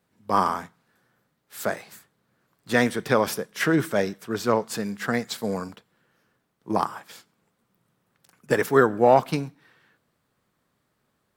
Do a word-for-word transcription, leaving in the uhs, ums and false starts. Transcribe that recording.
by faith. James would tell us that true faith results in transformed lives. That if we're walking